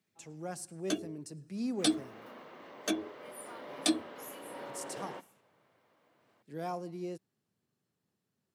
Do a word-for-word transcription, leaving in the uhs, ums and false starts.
to rest with him and to be with him. It's tough. The reality is,